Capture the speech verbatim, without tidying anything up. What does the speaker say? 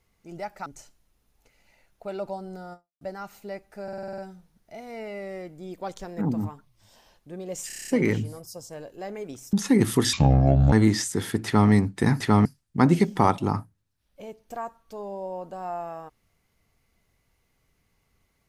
il The Account, quello con Ben Affleck, eh, di qualche annetto fa, Ah, sai che, duemilasedici, non so se l'hai mai visto. sai che forse non l'ho mai visto effettivamente, effettivamente. Ma di che parla? È tratto da